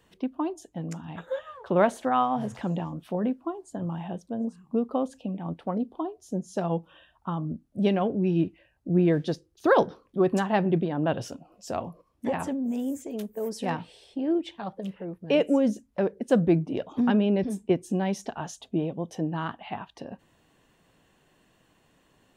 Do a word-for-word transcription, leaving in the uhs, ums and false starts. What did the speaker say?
fifty points, and my cholesterol has come down forty points, and my husband's glucose came down twenty points. And so, um, you know, we we are just thrilled with not having to be on medicine. So that's yeah. amazing. Those are yeah. huge health improvements. It was, it's a big deal. Mm-hmm. I mean, it's it's nice to us to be able to not have to